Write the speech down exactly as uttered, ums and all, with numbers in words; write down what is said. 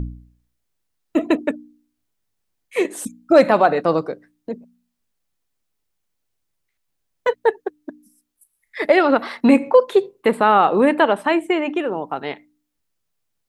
すっごい束で届く。え、でもさ、根っこ切ってさ、植えたら再生できるのかね？